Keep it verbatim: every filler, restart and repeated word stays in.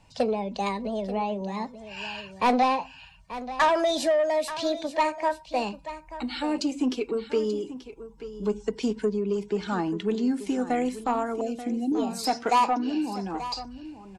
to know Derby very well. And uh, I'll meet all those people back up there. And how do you think it will be with the people you leave behind? Will you feel very far away from them, or separate from them, or not?